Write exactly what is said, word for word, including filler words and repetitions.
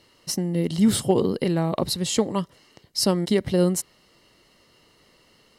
sådan, øh, livsråd eller observationer, som giver pladen